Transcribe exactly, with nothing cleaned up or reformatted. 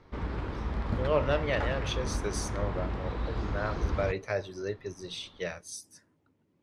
این قانون یعنی همیشه استثناء و مورد نقض برای تجویزهای پزشکی است.